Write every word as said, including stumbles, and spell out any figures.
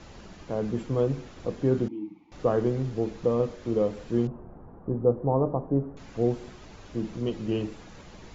establishment appear to be driving voters to the streets, with the smaller parties poised to make gains.